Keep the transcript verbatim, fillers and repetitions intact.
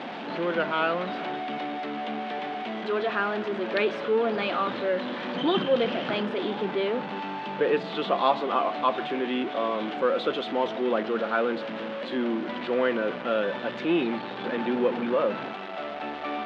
Georgia Highlands. Georgia Highlands is a great school, and they offer multiple different things that you could do. But it's just an awesome opportunity um, for such a small school like Georgia Highlands to join a, a, a team and do what we love.